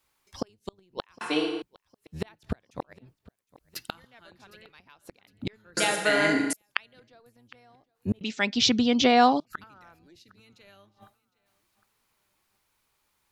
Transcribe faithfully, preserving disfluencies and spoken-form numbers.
playfully laughing, that's predatory. You're never coming in my house again. You're never. I know Joe is in jail. Maybe Frankie should be in jail. Frankie definitely should be in jail.